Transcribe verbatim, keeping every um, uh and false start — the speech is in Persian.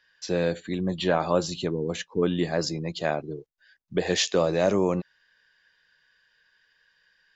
فیلم جهازی که باباش کلی هزینه کرده و بهش داده رو